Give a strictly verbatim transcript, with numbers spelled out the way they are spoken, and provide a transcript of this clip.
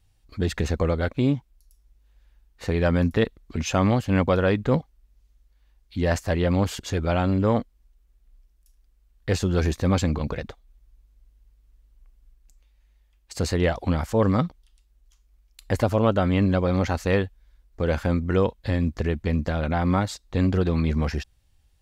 veis que se coloca aquí. Seguidamente pulsamos en el cuadradito y ya estaríamos separando estos dos sistemas en concreto. Esta sería una forma. Esta forma también la podemos hacer, por ejemplo, entre pentagramas dentro de un mismo sistema.